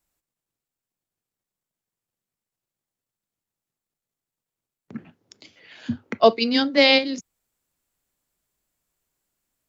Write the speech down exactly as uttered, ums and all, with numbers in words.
Opinión del